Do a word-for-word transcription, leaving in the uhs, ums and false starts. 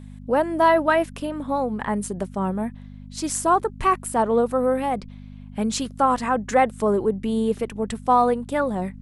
"When thy wife came home," answered the farmer, "she saw the pack saddle over her head, and she thought how dreadful it would be if it were to fall and kill her.